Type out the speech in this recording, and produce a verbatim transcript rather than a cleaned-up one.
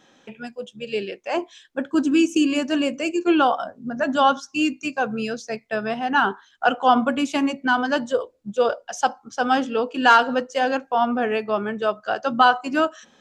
में कुछ भी ले लेते हैं, बट कुछ भी इसीलिए तो लेते हैं क्योंकि मतलब जॉब्स की इतनी कमी है उस सेक्टर में, है ना, और कंपटीशन इतना, मतलब जो जो सब समझ लो कि लाख बच्चे अगर फॉर्म भर रहे गवर्नमेंट जॉब का, तो बाकी जो